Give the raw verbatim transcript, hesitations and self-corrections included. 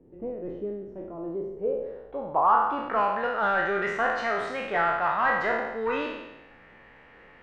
थे, Russian psychologist थे। तो बाप की प्रॉब्लम जो रिसर्च है उसने क्या कहा, जब कोई